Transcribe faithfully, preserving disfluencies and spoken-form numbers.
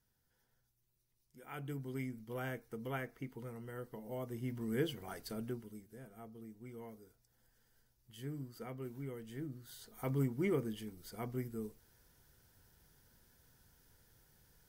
I do believe black, the black people in America are the Hebrew Israelites. I do believe that. I believe we are the Jews. I believe we are Jews. I believe we are the Jews. I believe the